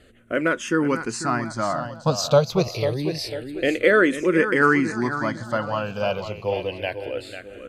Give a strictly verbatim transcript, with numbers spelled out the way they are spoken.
I'm not sure I'm what not the sure signs what are. Signs well, it starts with well, Aries. Starts with Aries. And Aries, what would an Aries look like if I wanted that as a golden necklace?